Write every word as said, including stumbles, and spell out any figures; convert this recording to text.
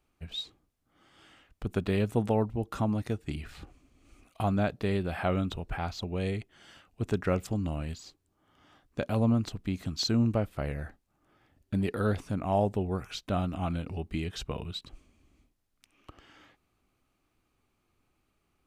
lives. But the day of the Lord will come like a thief. On that day the heavens will pass away with a dreadful noise. The elements will be consumed by fire, and the earth and all the works done on it will be exposed.